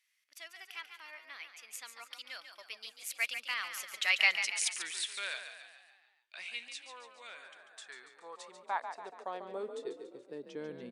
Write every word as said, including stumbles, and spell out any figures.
But over the campfire at night, in some rocky nook, or beneath the spreading boughs of the gigantic spruce fir, a hint or a word or two brought him back to the prime motive of their journey.